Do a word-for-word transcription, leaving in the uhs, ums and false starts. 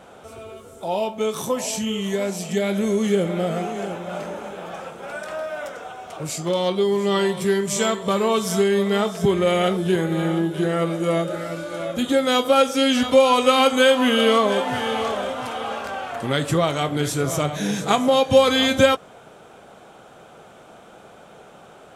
آب خوشی از گلوی من، خوشبال اونایی که امشب برا زینب بلند گریه کردن، دیگه نفسش بالا نمیاد. اونایی که عقب نشستن اما باریده